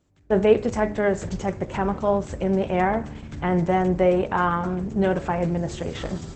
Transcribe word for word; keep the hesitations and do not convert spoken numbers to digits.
The vape detectors detect the chemicals in the air, and then they um, notify administration.